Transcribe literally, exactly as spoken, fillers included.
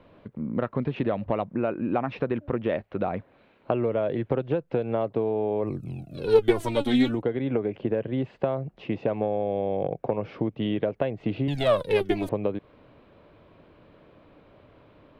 raccontaci un po' la, la, la nascita del progetto, dai. Allora, il progetto è nato, l'abbiamo fondato io e Luca Grillo, che è il chitarrista. Ci siamo conosciuti in realtà in Sicilia e abbiamo fondato